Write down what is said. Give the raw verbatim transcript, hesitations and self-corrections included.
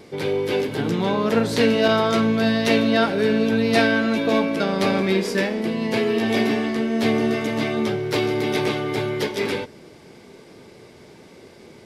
Morsiamen ja Yljän kohtaamiseen.